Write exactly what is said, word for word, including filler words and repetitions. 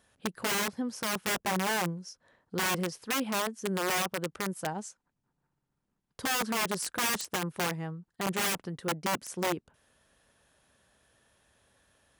He coiled himself up in rings, laid his three heads in the lap of the princess, told her to scratch them for him, and dropped into a deep sleep.